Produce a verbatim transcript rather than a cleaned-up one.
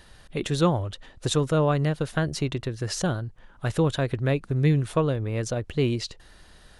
It was odd that although I never fancied it of the sun, I thought I could make the moon follow me as I pleased.